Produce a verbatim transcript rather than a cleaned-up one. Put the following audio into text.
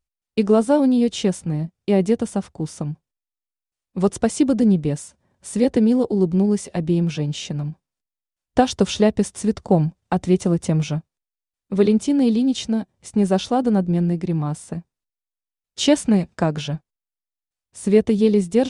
И глаза у нее честные, и одета со вкусом. Вот спасибо до небес, Света мило улыбнулась обеим женщинам. Та, что в шляпе с цветком, ответила тем же. Валентина Ильинична снизошла до надменной гримасы. Честные, как же. Света еле сдерживала